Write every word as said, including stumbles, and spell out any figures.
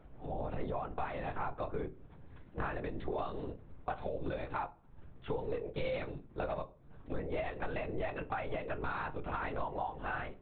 โอ้ถ้าย้อนไปนะครับก็คือน่าจะเป็นช่วงปฐมเลยครับช่วงเล่นเกมแล้วก็แบบเหมือนแย่งกันเล่นแย่งกันไปแย่งกันมาสุดท้ายน้องร้องไห้